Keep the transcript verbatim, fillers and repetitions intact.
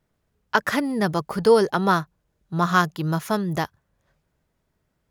ꯑꯈꯟꯅꯕ ꯈꯨꯗꯣꯜ ꯑꯃ ꯃꯍꯥꯛꯀꯤ ꯃꯐꯝꯗ